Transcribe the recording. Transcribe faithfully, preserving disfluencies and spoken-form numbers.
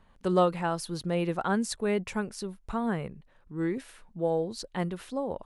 The log house was made of unsquared trunks of pine, roof, walls, and a floor.